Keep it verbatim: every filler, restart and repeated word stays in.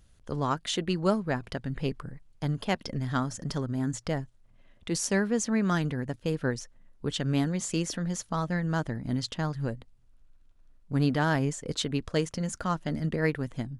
The lock should be well wrapped up in paper and kept in the house until a man's death, to serve as a reminder of the favors which a man receives from his father and mother in his childhood. When he dies, it should be placed in his coffin and buried with him.